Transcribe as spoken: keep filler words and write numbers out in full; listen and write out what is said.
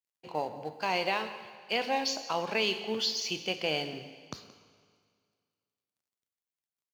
bukaera erraz aurreikus zitekeen.